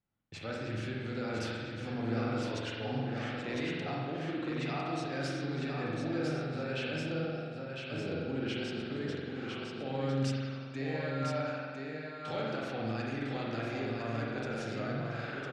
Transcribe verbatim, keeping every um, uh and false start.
Ich weiß nicht, im Film wird halt nochmal wieder anders ausgesprochen. Er lebt am Hofe König Artus, er ist so der Bruder seiner Schwester, seiner Schwester, der Bruder der Schwester des Königs. Und der, der träumt davon, ein Ehemann, ein Ehemann, ein Ritter zu sein.